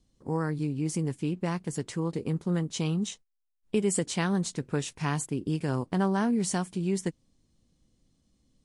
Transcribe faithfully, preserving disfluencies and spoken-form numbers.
Or are you using the feedback as a tool to implement change? It is a challenge to push past the ego and allow yourself to use the